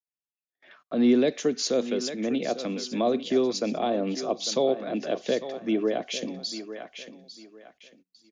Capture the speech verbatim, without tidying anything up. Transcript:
On the electrode surface, the many surface, atoms, many molecules, atoms, and ions absorb and affect the reactions.